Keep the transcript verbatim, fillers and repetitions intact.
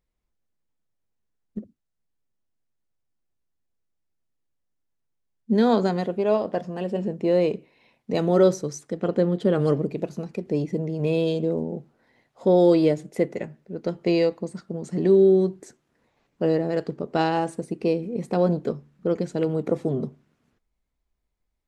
No, o sea, me refiero a personales en el sentido de, de amorosos, que parte mucho del amor, porque hay personas que te dicen dinero, joyas, etcétera. Pero tú has pedido cosas como salud, volver a ver a tus papás, así que está bonito. Creo que es algo muy profundo.